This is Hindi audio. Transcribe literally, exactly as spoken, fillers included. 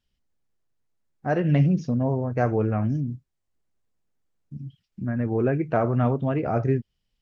अरे नहीं, सुनो मैं क्या बोल रहा हूँ। मैंने बोला कि टाबू नाबू तुम्हारी आखिरी